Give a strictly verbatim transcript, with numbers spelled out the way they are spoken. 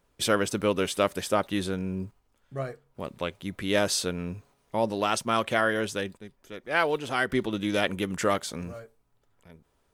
service to build their stuff. They stopped using right what like U P S and all the last mile carriers. They, they said, yeah, we'll just hire people to do that and give them trucks and. Right.